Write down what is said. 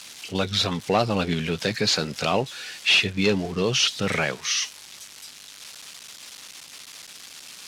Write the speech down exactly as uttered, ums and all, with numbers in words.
l'exemplar de la Biblioteca Central Xavier Amorós de Reus.